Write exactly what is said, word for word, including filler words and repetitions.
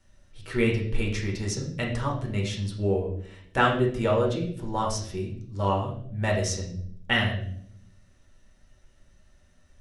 He created patriotism and taught the nation's war, founded theology, philosophy, law, medicine, and